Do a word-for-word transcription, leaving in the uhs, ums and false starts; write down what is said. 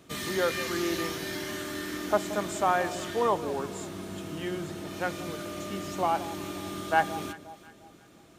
We are creating custom-sized spoil boards to use in conjunction with the T-slot vacuum.